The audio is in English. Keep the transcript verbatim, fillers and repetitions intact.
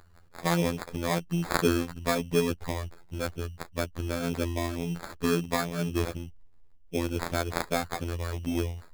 Clients cannot be served by dilettante methods that demand a mind spurred by ambition or the satisfaction of ideals.